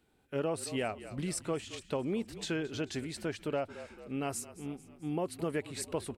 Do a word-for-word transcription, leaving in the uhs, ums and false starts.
Rosja, bliskość to mit czy rzeczywistość, która nas m- mocno w jakiś sposób